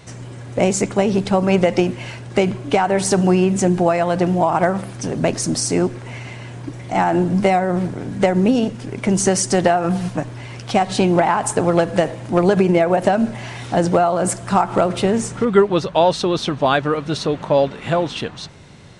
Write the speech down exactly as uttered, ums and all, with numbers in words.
Basically, he told me that he'd, they'd gather some weeds and boil it in water to make some soup. And their their meat consisted of catching rats that were li- that were living there with them, as well as cockroaches. Kruger was also a survivor of the so-called hell ships.